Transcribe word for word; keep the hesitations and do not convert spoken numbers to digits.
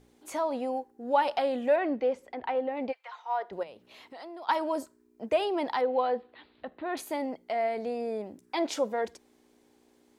tell you why I learned this, and I learned it the hard way. لأنه I was دايما I was a person uh, introvert.